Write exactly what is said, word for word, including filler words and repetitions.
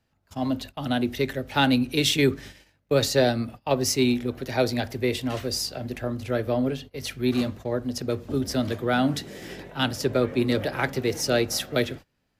comment on any particular planning issue. But um, obviously, look, with the Housing Activation Office, I'm determined to drive on with it. It's really important. It's about boots on the ground, and it's about being able to activate sites right